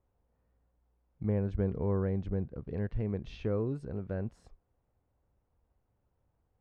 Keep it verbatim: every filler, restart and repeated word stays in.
management or arrangement of entertainment shows and events,